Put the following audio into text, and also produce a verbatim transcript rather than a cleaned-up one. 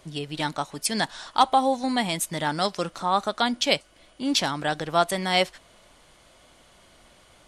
Եվ իր անկախությունը ապահովում է հենց նրանով, որ քաղաքական չէ, ինչը ամրագրված է նաև